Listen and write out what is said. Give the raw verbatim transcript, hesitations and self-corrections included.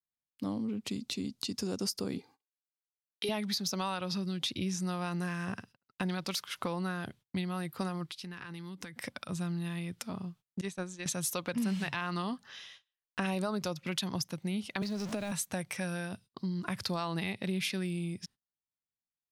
No, že či, či, či to za to stojí. Ja, ak by som sa mala rozhodnúť, či ísť znova na animatorskú školu, na minimálne konám určite na animu, tak za mňa je to desať z desať, sto percent áno. A aj veľmi to odporúčam ostatných. A my sme to teraz tak um, aktuálne riešili